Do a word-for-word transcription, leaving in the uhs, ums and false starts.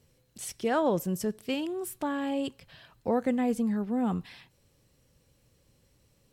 skills. And so things like organizing her room.